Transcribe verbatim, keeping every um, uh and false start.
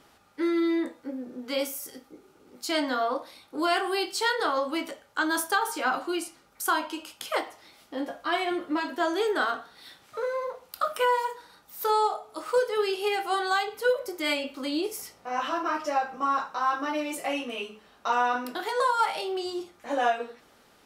mm, this channel where we channel with Anastasia, who is Psychic Cat, and I am Magdalena. Mm, okay, so who do we have online too today, please? Uh, hi Magda, my, uh, my name is Amy. Um, oh, hello Amy. Hello.